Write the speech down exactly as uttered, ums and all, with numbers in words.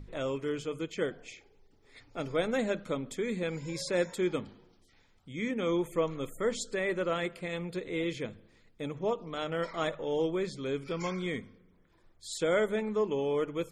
elders of the church. And when they had come to him, he said to them, "You know from the first day that I came to Asia, in what manner I always lived among you, serving the Lord with